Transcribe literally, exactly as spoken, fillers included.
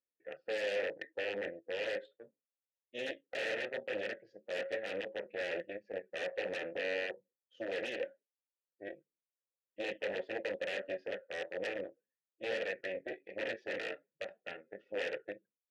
hacer, experimenté esto. Y hay una compañera que se estaba quejando porque alguien se estaba tomando su bebida, ¿sí? Y pues no se encontraba quién se la estaba tomando. Y de repente es una escena bastante fuerte